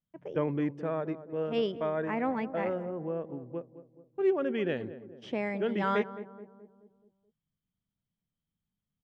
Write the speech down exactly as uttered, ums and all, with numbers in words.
Yeah, but Don't be tardy for the hey, party. I don't like that. Oh, whoa, whoa. What do you want to be then? Sharon You want to be Young. Kate?